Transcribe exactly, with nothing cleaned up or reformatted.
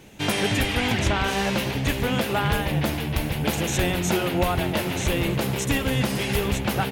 A different time, a different line. Makes no sense of what I have to say. Still it feels like